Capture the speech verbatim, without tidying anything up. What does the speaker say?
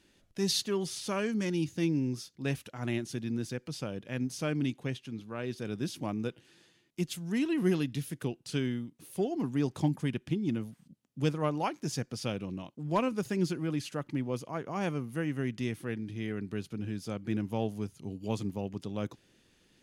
There's still so many things left unanswered in this episode and so many questions raised out of this one that it's really, really difficult to form a real concrete opinion of whether I like this episode or not. One of the things that really struck me was I, I have a very, very dear friend here in Brisbane who's uh, been involved with or was involved with the local